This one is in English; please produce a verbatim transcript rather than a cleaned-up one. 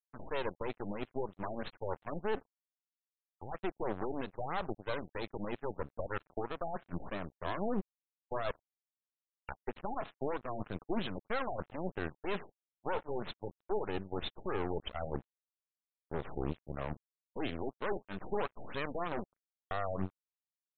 say that Baker Mayfield's minus twelve hundred. I think they'll win the job because I think Baker Mayfield's a better quarterback than Sam Darnold. But it's not a foregone conclusion. The Carolina Panthers, if what was reported was true, which I would this week, you know, we look great in sports. Sam Darnold, um,